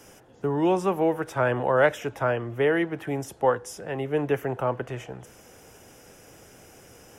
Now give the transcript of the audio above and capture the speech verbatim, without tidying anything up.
The rules of overtime or extra time vary between sports and even different competitions.